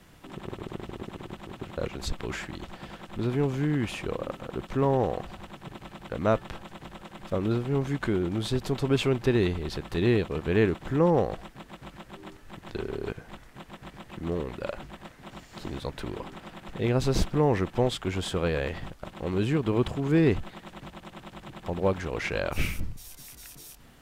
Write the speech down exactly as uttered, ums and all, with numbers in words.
Là, je ne sais pas où je suis. Nous avions vu sur euh, le plan, la map, enfin nous avions vu que nous étions tombés sur une télé, et cette télé révélait le plan de, du monde euh, qui nous entoure. Et grâce à ce plan, je pense que je serai en mesure de retrouver l'endroit que je recherche.